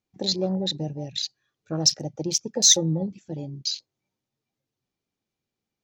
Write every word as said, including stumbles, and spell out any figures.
altres llengües berbers, però les característiques són molt diferents.